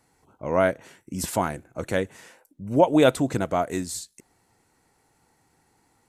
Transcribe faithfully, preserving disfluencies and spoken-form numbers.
All right. He's fine. Okay. What we are talking about is